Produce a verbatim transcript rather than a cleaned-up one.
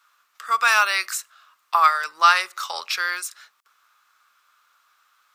Probiotics are live cultures